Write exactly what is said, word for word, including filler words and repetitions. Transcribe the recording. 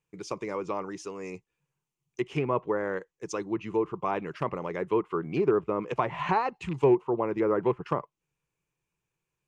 to something I was on recently, it came up where it's like, would you vote for Biden or Trump? And I'm like, I'd vote for neither of them. If I had to vote for one or the other, I'd vote for Trump.